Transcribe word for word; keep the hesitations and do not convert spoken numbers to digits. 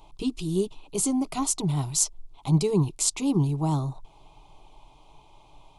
P P is in the Custom House and doing extremely well.